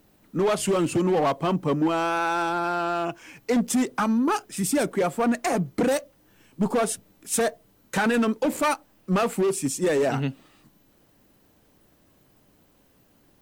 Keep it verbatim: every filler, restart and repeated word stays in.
no waso anso no wa pampamu a enti ama sisi akuafo no ebre because se kanenom ofa mafuo sisi ya